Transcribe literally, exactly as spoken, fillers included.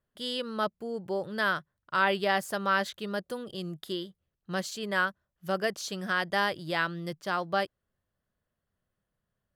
ꯀꯤ ꯃꯄꯨꯕꯣꯛꯅ ꯑꯥꯔꯌꯥ ꯁꯃꯥꯖꯒꯤ ꯃꯇꯨꯡ ꯏꯟꯈꯤ, ꯃꯁꯤꯅ ꯚꯒꯠ ꯁꯤꯡꯍꯗ ꯌꯥꯝꯅ ꯆꯥꯎꯕ